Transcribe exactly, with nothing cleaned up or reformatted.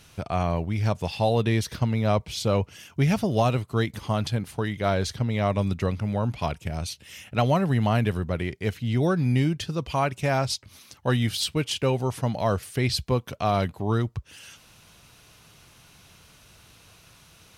Uh, we have the holidays coming up, so we have a lot of great content for you guys coming out on the Drunken Worm podcast. And I want to remind everybody, if you're new to the podcast or you've switched over from our Facebook uh, group,